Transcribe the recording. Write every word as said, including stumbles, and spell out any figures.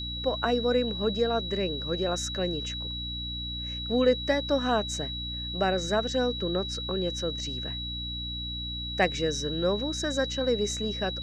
Po Ivorym hodila drink, hodila skleničku. Kvůli této hádce bar zavřel tu noc o něco dříve. Takže znovu se začaly vyslýchat